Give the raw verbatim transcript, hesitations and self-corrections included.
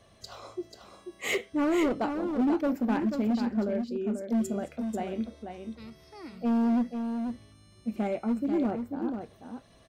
Now I want that one. I'm going to go for that and change the colour of these into like a plain. Mm-hmm. um, okay, I really like that.